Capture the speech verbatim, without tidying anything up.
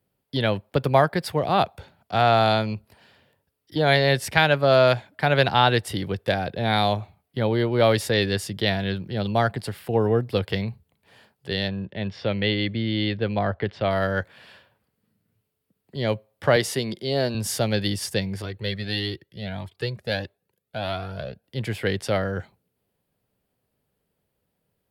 you know, but the markets were up. Um, you know, and it's kind of a kind of an oddity with that. Now, you know, we we always say this again is, you know, the markets are forward looking, then and so maybe the markets are, you know, pricing in some of these things. Like maybe they, you know, think that uh, interest rates are